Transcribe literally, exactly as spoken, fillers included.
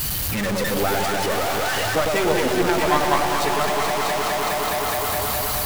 And until the last drop. So I tell you what, we do have a lot of